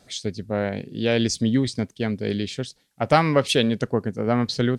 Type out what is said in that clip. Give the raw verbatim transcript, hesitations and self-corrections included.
что, типа, я или смеюсь над кем-то, или еще что-то. А там вообще не такой контент, там абсолютно